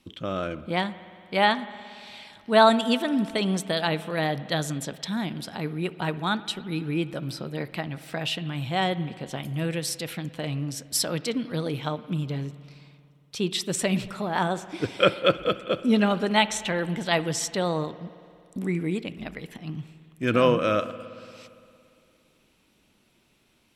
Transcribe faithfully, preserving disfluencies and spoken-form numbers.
Time. Yeah, yeah. Well, and even things that I've read dozens of times, I re- I want to reread them so they're kind of fresh in my head because I notice different things. So it didn't really help me to teach the same class, you know, the next term because I was still rereading everything. You know, um, uh,